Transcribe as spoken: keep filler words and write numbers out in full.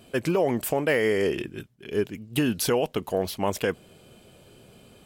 Ett långt från det Guds återkomst som man skrev